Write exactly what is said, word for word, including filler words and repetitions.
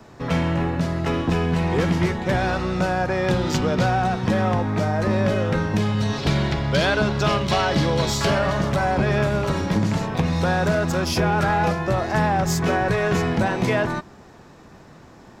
If you can, that is, without help, that is, better done by yourself, that is, better to shut out the ass, that is, than get